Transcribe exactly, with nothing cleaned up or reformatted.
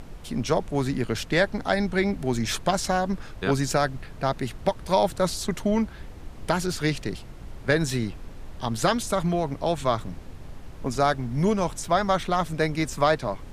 einen Job, wo sie ihre Stärken einbringen, wo sie Spaß haben, ja. wo sie sagen, da habe ich Bock drauf, das zu tun. Das ist richtig. Wenn Sie am Samstagmorgen aufwachen und sagen, nur noch zweimal schlafen, dann geht's weiter.